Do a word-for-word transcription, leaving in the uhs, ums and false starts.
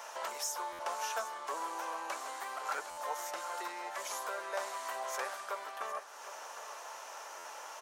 Et sous mon chapeau, profiter du soleil, faire comme tout.